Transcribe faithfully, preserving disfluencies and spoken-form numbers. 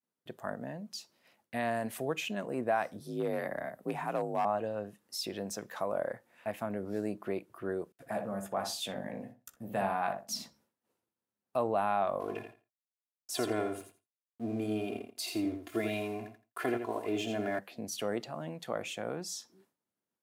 department. And fortunately that year, we had a lot of students of color. I found a really great group at Northwestern that allowed sort of me to bring critical Asian American storytelling to our shows.